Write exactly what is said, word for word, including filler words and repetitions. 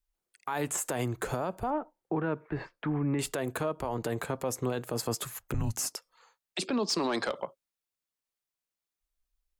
als dein Körper oder bist du nicht dein Körper und dein Körper ist nur etwas, was du benutzt? Ich benutze nur meinen Körper.